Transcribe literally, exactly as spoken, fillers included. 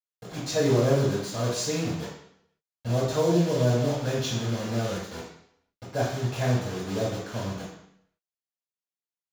Let me tell you what evidence I have seen of it. And I told him what I have not mentioned in my narrative, that encounter with the other convict.